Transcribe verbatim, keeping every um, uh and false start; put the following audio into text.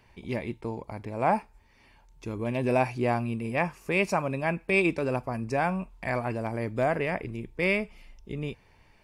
yaitu adalah, jawabannya adalah yang ini ya. V sama dengan P itu adalah panjang, L adalah lebar ya. Ini P, ini